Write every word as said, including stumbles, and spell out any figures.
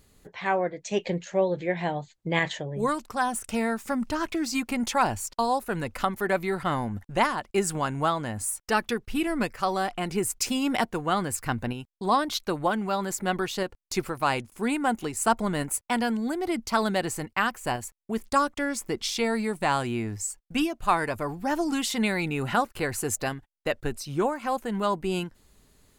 The power to take control of your health naturally. World-class care from doctors you can trust, all from the comfort of your home. That is One Wellness. Doctor Peter McCullough and his team at The Wellness Company launched the One Wellness membership to provide free monthly supplements and unlimited telemedicine access with doctors that share your values. Be a part of a revolutionary new healthcare system that puts your health and well-being